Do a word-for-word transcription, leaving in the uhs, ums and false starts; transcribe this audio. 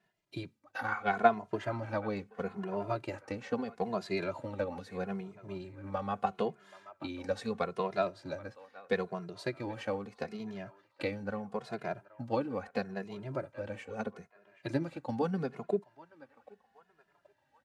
y agarramos, pushamos la wave. Por ejemplo, vos vaqueaste, yo me pongo a seguir la jungla como si fuera mi, mi mamá pató y lo sigo para todos lados. la verdad. Pero cuando sé que vos ya volviste a línea, que hay un dragón por sacar, vuelvo a estar en la línea para poder ayudarte. El tema es que con vos no me preocupo.